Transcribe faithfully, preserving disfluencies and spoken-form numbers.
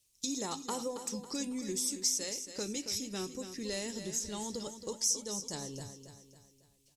Il a avant tout connu le succès comme écrivain populaire de Flandre occidentale.